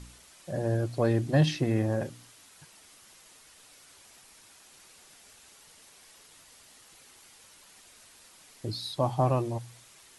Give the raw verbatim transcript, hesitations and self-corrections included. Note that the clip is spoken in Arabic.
آه طيب ماشي. الصحراء.